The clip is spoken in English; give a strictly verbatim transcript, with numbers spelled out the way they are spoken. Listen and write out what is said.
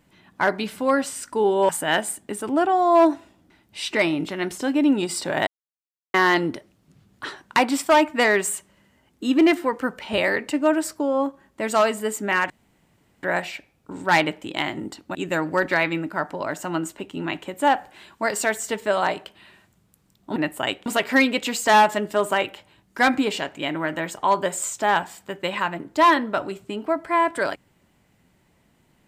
Our before school process is a little strange, and I'm still getting used to it. And I just feel like there's, even if we're prepared to go to school, there's always this mad rush right at the end. When either we're driving the carpool or someone's picking my kids up, where it starts to feel like, and it's like, it's like hurry and get your stuff, and feels like grumpyish at the end, where there's all this stuff that they haven't done, but we think we're prepped, or like